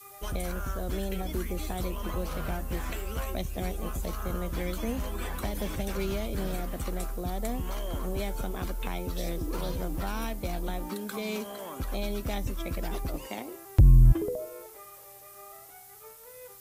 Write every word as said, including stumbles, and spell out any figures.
And so me and hubby decided to go check out this restaurant in Clifton, New Jersey. We had the sangria and we had the pina colada, and we had some appetizers. It was a vibe. They had live D Js, and you guys should check it out, okay?